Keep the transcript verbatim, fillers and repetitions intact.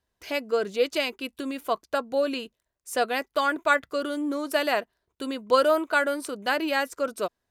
हें गरजेचें की तुमी फकत बोली, सगळें तोंडपाठ करून न्हू जाल्यार तुमी बरोवन काडून सुद्दां रियाज करचो.